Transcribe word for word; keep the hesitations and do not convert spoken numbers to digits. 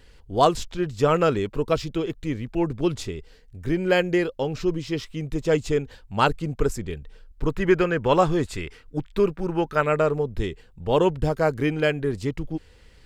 Wall Street জার্নালে প্রকাশিত একটি রিপোর্ট বলছে, গ্রিনল্যান্ডের অংশবিশেষ কিনতে চাইছেন মার্কিন প্রেসিডেন্ট। প্রতিবেদনে বলা হয়েছে, উত্তর পূর্ব কানাডার মধ্যে বরফ ঢাকা গ্রিনল্যান্ডের যেটুকু